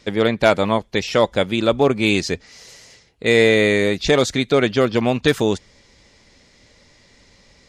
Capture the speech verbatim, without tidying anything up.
violentata notte sciocca a Villa Borghese. Eh, c'è lo scrittore Giorgio Montefosse.